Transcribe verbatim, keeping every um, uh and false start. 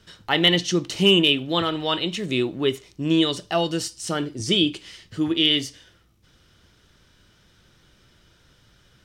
I managed to obtain a one-on-one interview with Neil's eldest son, Zeke, who is